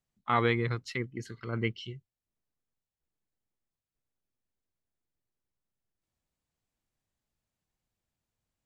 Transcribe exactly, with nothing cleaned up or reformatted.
আবেগে হচ্ছে কিছু খেলা দেখি।